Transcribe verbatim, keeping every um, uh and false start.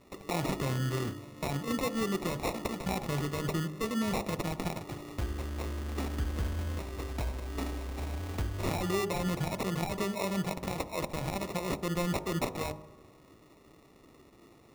Achtung, ein Interview mit der K P K-Präsidentin Irene Stetter-Karp. Hallo, meine Tat und Haltung, euren Podcast aus der Herde-Korrespondenz und der